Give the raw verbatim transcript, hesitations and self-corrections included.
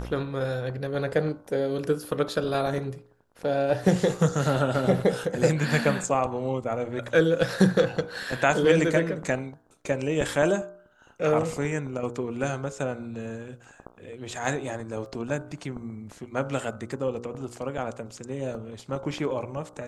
افلام اجنبي، انا كانت والدتي تتفرجش الا على هندي. ف الهند ده كان صعب موت على فكرة. ال... انت عارف مين اللي الهند ده كان كان كان كان ليا خالة. اه. حرفيا لو تقول لها مثلا آه، مش عارف يعني، لو تقول لها اديكي م- في مبلغ قد كده، ولا تقعدي تتفرجي على تمثيلية اسمها كوشي وأرناف